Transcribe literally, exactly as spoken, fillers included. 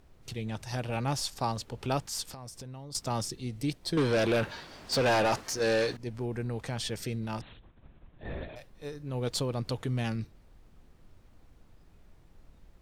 kring att herrarnas fanns på plats. Fanns det någonstans i ditt huvud eller sådär att eh, det borde nog kanske finnas eh, något sådant dokument